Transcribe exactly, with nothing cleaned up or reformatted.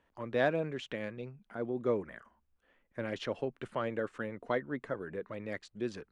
On that understanding I will go now, and I shall hope to find our friend quite recovered at my next visit.